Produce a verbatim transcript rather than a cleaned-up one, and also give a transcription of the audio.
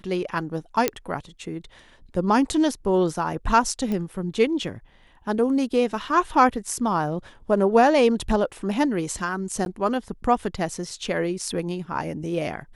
and without gratitude, the mountainous bull's-eye passed to him from Ginger, and only gave a half-hearted smile when a well-aimed pellet from Henry's hand sent one of the prophetess's cherries swinging high in the air.